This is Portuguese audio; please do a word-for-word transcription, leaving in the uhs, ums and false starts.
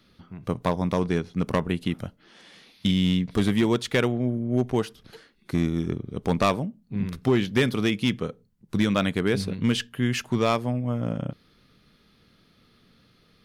uhum. para, para apontar o dedo na própria equipa. E depois havia outros que era o, o oposto, que apontavam, uhum. depois dentro da equipa podiam dar na cabeça, uhum. mas que escudavam a...